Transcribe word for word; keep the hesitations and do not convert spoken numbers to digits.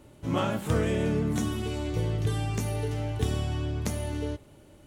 my friend.